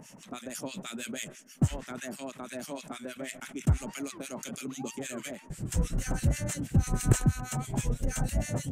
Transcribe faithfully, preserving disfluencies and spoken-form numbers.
J de J de B, J de J de J de B. Aquí están los peloteros que todo el mundo quiere ver.